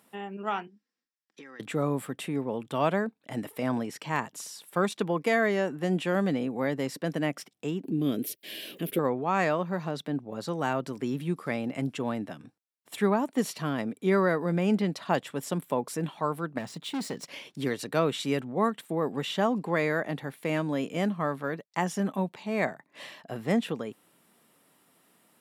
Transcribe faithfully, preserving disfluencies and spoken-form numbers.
and run. Ira drove her two-year-old daughter and the family's cats, first to Bulgaria, then Germany, where they spent the next eight months. After a while, her husband was allowed to leave Ukraine and join them. Throughout this time, Ira remained in touch with some folks in Harvard, Massachusetts. Years ago, she had worked for Rochelle Grayer and her family in Harvard as an au pair. Eventually,